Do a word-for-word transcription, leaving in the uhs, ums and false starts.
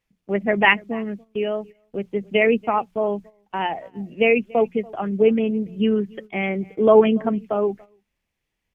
with her backbone of steel, with this very thoughtful, uh, very focused on women, youth, and low-income folks.